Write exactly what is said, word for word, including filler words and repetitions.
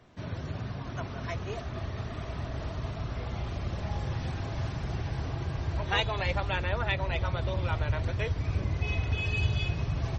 Tầm hai ký. Hai con này không là nếu mà hai con này không là tôi không làm là năm cái ký.